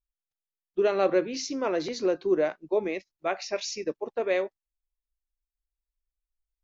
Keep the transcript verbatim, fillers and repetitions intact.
Durant la brevíssima legislatura, Gómez va exercir de portaveu